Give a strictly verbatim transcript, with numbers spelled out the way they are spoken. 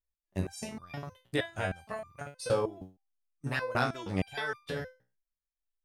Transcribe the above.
in the same round. Yeah, I have no problem with that. So now when I'm building a character,